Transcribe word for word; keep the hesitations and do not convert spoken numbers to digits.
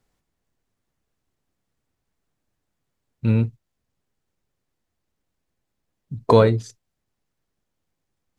مم. كويس.